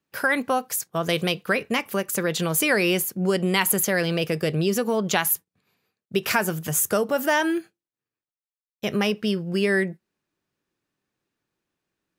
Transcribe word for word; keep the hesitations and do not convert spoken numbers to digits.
Current books, while they'd make great Netflix original series, would necessarily make a good musical just because of the scope of them. It might be weird